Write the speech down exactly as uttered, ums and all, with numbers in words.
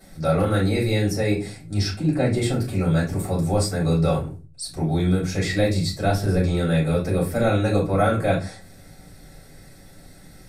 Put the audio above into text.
oddalona nie więcej niż kilkadziesiąt kilometrów od własnego domu. Spróbujmy prześledzić trasę zaginionego tego feralnego poranka